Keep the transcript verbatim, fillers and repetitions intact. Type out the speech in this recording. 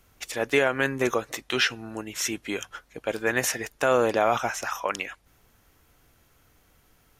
Administrativamente constituye un municipio, que pertenece al estado de la Baja Sajonia.